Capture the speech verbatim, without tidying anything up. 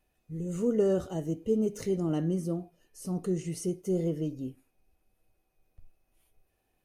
Le voleur avait pénétré dans la maison sans que j'eusse été réveillé.